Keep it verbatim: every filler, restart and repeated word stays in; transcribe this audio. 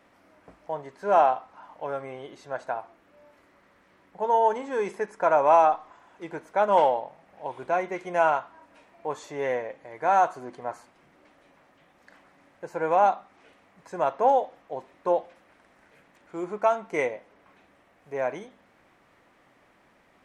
本日はお読みしました。このにじゅういっ節からはいくつかの具体的な教えが続きます。それは妻と夫、夫婦関係であり、